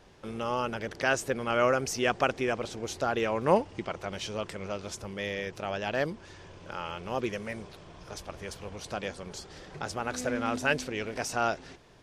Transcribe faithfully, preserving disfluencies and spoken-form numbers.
No, en aquest cas tenen a veure amb si hi ha partida pressupostària o no, i per tant això és el que nosaltres també treballarem. Uh, no? Evidentment, les partides pressupostàries doncs, es van extenent als anys, però jo crec que s'ha